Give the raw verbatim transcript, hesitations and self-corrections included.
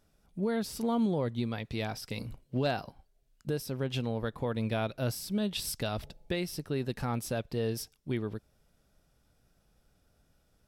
Where's Slumlord, you might be asking? Well, this original recording got a smidge scuffed. Basically, the concept is we were... Rec-